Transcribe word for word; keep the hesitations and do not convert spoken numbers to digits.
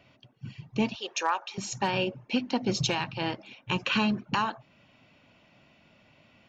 Then he dropped his spade, picked up his jacket, and came out